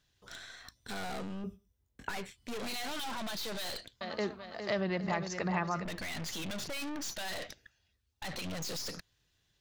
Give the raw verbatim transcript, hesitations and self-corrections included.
Um, I feel I mean, like I don't know how much of it, it, it of an impact it's going to have on the grand scheme of things, but I think it's just a